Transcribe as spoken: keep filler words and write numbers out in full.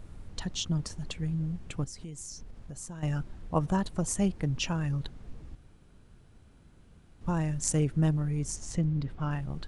Touch not that ring, 'twas his, the sire of that forsaken child. Fire save memories sin defiled.